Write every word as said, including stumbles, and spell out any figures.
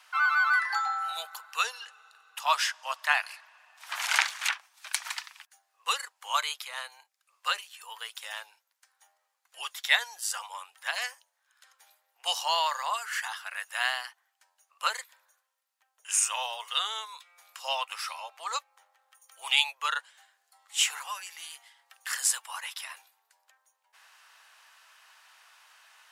Muqbil tosh otar. Bir bor ekan, bir yo'q ekan. O'tgan zamonda Buxoro shahrida bir zolim podshoh bo'lib, uning bir chiroyli qizi bor ekan.